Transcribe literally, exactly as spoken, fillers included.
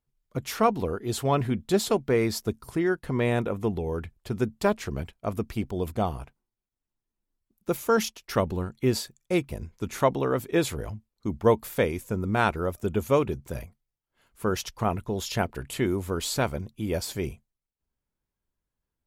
A troubler is one who disobeys the clear command of the Lord to the detriment of the people of God. The first troubler is Achan, the troubler of Israel, who broke faith in the matter of the devoted thing. First Chronicles chapter two, verse seven, E S V.